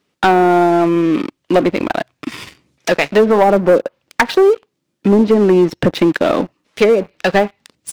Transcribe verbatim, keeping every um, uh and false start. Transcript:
Um, let me think about it. Okay. There's a lot of the... Actually, Min Jin Lee's Pachinko. Period. Okay.